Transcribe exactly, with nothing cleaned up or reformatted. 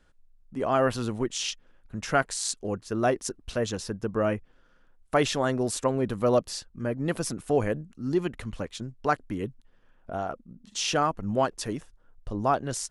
"The irises of which contracts or dilates at pleasure," said Debray. "Facial angles strongly developed, magnificent forehead, livid complexion, black beard, uh, sharp and white teeth, politeness,